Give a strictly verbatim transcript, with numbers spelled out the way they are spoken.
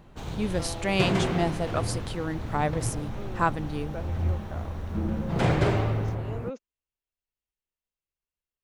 You've a strange method of securing privacy, haven't you?